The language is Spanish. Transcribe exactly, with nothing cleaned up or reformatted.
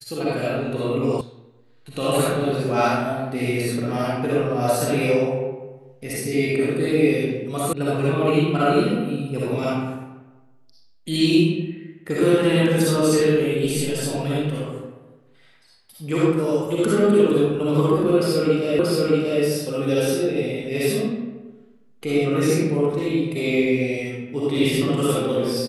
Esto la cagaron todos los, todos los actores de Batman, de Superman, pero ha salido, este, creo que más la Mujer Mari- Maravilla y Aquaman. Y creo que no tenía pensado hacer el inicio en ese momento. Yo, yo creo que lo, que- lo mejor que puede hacer ahorita, puede hacer ahorita es olvidarse de, de eso, que no les importe y que utilicen otros actores.